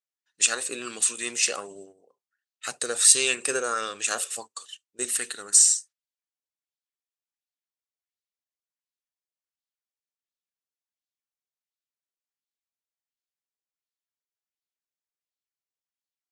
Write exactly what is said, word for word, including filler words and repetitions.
مش عارف ايه اللي المفروض يمشي، او حتى نفسيا كده انا مش عارف افكر. دي الفكرة بس.